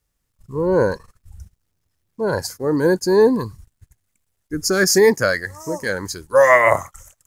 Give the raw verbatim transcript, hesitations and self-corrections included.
Alright. Nice. Four minutes in and good sized sand tiger. Look at him. He says, raw.